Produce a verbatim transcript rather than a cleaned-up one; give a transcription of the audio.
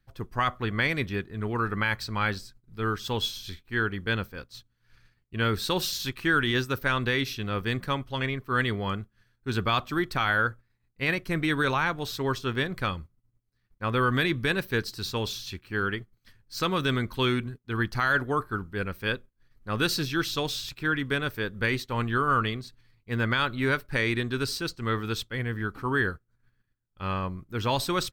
to properly manage it in order to maximize their Social Security benefits. You know, Social Security is the foundation of income planning for anyone who's about to retire, and it can be a reliable source of income. Now, there are many benefits to Social Security. Some of them include the retired worker benefit. Now, this is your Social Security benefit based on your earnings and the amount you have paid into the system over the span of your career. Um, there's also a